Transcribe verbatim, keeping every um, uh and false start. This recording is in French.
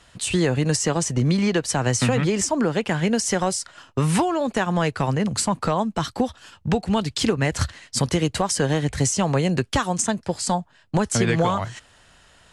tué rhinocéros et des milliers d'observations, mmh. eh bien, il semblerait qu'un rhinocéros volontairement écorné, donc sans cornes, parcourt beaucoup moins de kilomètres. Son territoire serait rétréci en moyenne de quarante-cinq pour cent, moitié ah oui, moins. Ouais.